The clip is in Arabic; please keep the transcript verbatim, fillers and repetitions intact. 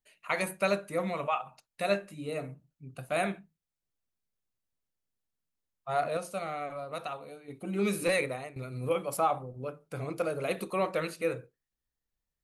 حجز ثلاث ايام ورا بعض، ثلاث ايام، انت فاهم؟ آه، يا اسطى انا بتعب كل يوم ازاي يا جدعان؟ الموضوع بيبقى صعب والله. انت هو انت لو لعيبه الكوره ما بتعملش كده.